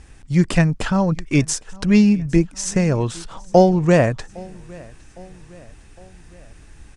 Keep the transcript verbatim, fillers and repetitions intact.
You can count its three big sails, all red.